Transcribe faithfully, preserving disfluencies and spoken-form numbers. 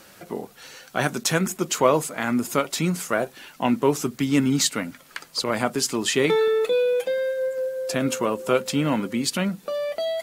I have the tenth, the twelfth and the thirteenth fret on both the B and E string. So I have this little shape, ten, twelve, thirteen on the B string,